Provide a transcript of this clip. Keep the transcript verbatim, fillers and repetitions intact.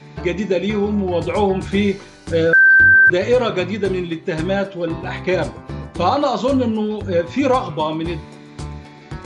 جديدة ليهم ووضعهم في دائرة جديدة من الاتهامات والأحكام. فأنا أظن أنه في رغبة من